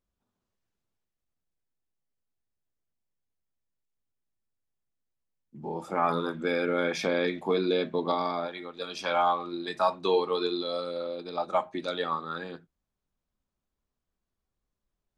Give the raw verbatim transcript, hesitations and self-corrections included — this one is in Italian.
Boh, fra, non è vero, eh. Cioè, in quell'epoca, ricordiamo, c'era l'età d'oro del- della trap italiana, eh.